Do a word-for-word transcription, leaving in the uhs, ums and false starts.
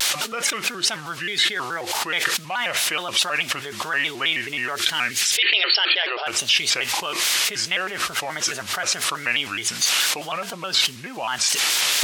Let's go through some reviews here real quick. Maya Phillips, writing for the Gray Lady of the New York Times. Speaking of Santiago Hudson, she said, quote, his narrative performance is impressive for many reasons, but one of the most nuanced